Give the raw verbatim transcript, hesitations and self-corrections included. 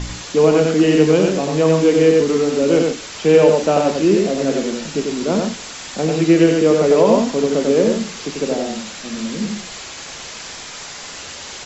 여호와는 그의 이름을 망령되게 부르는 자를 죄 없다 하지 아니하리라. 읽겠습니다. 안식일을 기억하여 거룩하게 지키라. 아멘.